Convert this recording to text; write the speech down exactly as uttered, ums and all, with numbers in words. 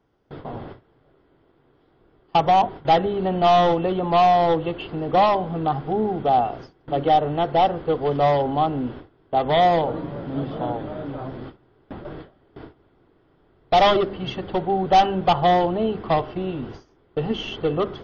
هوا دلیل ناله ما یک نگاه محبوب است، وگرنه درد غلامان دوا می‌خواهد. برای پیش تو بودن بهانه‌ای کافی است، بهشت لطف